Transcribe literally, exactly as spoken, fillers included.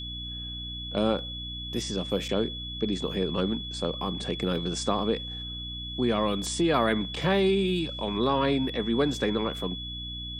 Uh, this is our first show. Billy's not here at the moment, so I'm taking over the start of it. We are on C R M K online every Wednesday night from